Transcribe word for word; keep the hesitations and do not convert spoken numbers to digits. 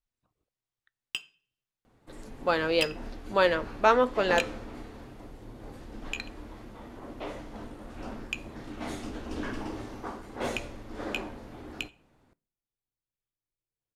Bueno, bien. Bueno, vamos con la...